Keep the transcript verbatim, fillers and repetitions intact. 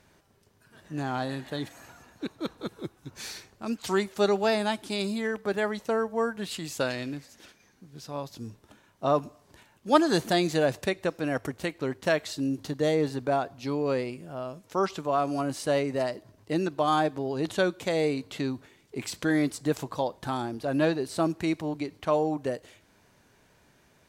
No, I didn't think. I'm three foot away and I can't hear but every third word that she's saying. It's, it was awesome. Uh, one of the things that I've picked up in our particular text, and today is about joy. Uh, first of all, I want to say that in the Bible, it's okay to experience difficult times. I know that some people get told that